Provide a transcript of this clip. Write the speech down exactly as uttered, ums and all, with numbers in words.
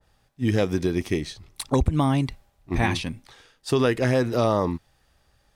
you have the dedication. Open mind, mm-hmm. passion. So like I had um,